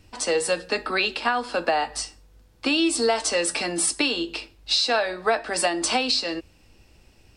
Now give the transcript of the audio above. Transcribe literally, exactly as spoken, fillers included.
letters of the Greek alphabet. These letters can speak, show representation,